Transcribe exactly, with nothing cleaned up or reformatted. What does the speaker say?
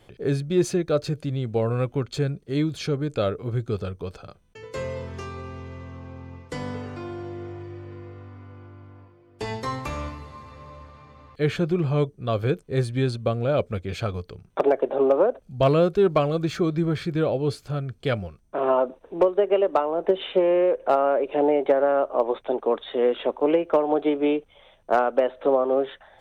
এসবিএসের কাছে তিনি বর্ণনা করছেন এই উৎসবে তার অভিজ্ঞতার কথা। এরশাদুল হক নাভেদ, এসবিএস বাংলায় আপনাকে স্বাগতম। আপনাকে ধন্যবাদ। বালায়াতের বাংলাদেশি অধিবাসীদের অবস্থান কেমন? বলতে গেলে বাংলাদেশে এখানে যারা অবস্থান করছে সকলেই কর্মজীবী, ব্যস্ত মানুষ।